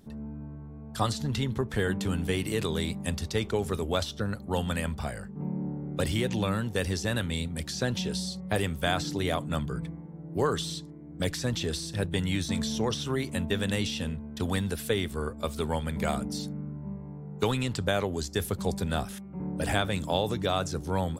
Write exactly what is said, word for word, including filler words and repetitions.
Constantine prepared to invade Italy and to take over the Western Roman Empire. But he had learned that his enemy, Maxentius, had him vastly outnumbered. Worse, Maxentius had been using sorcery and divination to win the favor of the Roman gods. Going into battle was difficult enough, but having all the gods of Rome